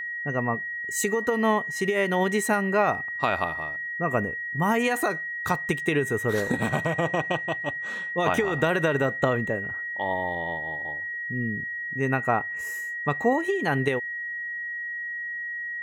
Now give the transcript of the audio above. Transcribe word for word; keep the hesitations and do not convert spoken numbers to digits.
なんかまあ仕事の知り合いのおじさんが、はいはいはい、なんかね毎朝買ってきてるんですよそれを。わ今日誰々だったみたいな。ああ。うん。でなんかまあコーヒーなんで